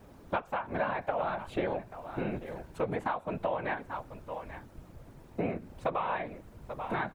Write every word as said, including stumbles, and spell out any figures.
รับสารไม่ได้แต่ว่าชิลส่วนพี่สาวคนโตเนี่ยสาวคนโตเนี่ยสบายสบายนะ